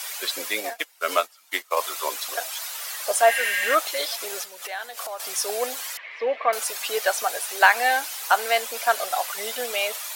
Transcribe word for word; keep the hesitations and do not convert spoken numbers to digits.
es eine Dinge gibt, wenn man zu viel Cortison zunimmt. Das heißt, es ist wirklich dieses moderne Cortison so konzipiert, dass man es lange anwenden kann und auch regelmäßig